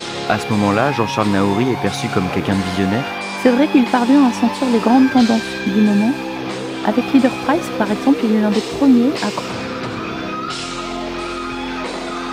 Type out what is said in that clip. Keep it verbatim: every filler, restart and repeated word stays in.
À ce moment-là, Jean-Charles Naouri est perçu comme quelqu'un de visionnaire. C'est vrai qu'il parvient à sentir les grandes tendances du moment. Avec Leader Price, par exemple, il est l'un des premiers à